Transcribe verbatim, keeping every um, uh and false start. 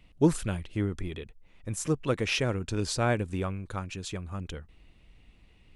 "Wolf Knight," he repeated, and slipped like a shadow to the side of the unconscious young hunter.